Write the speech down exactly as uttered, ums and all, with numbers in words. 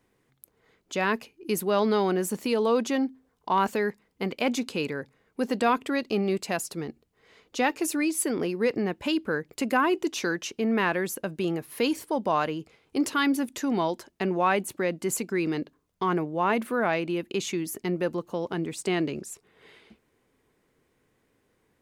Jack is well known as a theologian, author, and educator with a doctorate in New Testament. Jack has recently written a paper to guide the church in matters of being a faithful body in times of tumult and widespread disagreement on a wide variety of issues and biblical understandings.